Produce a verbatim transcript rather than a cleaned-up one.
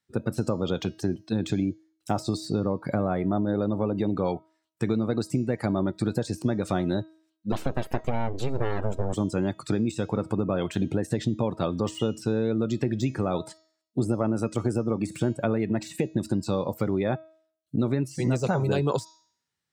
te pecetowe rzeczy, czyli Asus R O G Ally, mamy Lenovo Legion Go, tego nowego Steam Decka mamy, który też jest mega fajny. Doszły też takie dziwne różne urządzenia, które mi się akurat podobają, czyli PlayStation Portal, doszedł Logitech G Cloud, uznawany za trochę za drogi sprzęt, ale jednak świetny w tym, co oferuje. No więc I nie naprawdę... zapominajmy o